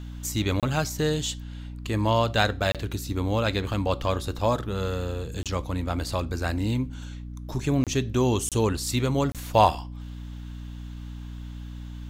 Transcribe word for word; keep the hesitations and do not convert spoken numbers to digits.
سی بمول هستش که ما در بیت ترک سی بمول اگر بخوایم با تار و ستار اجرا کنیم و مثال بزنیم، کوکمون میشه دو سل سی بمول فا.